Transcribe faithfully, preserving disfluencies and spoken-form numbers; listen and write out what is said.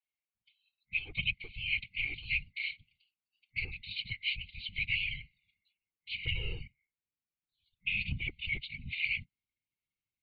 I'm going to provide a link in the description of this video to the webpage that we have.